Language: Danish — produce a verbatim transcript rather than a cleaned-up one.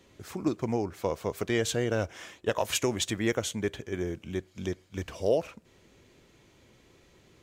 fuldt ud på mål for, for, for det, jeg sagde der. Jeg kan godt forstå, hvis det virker sådan lidt, øh, lidt, lidt, lidt hårdt.